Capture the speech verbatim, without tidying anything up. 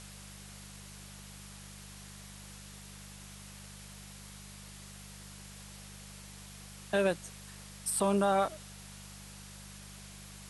Evet. Sonra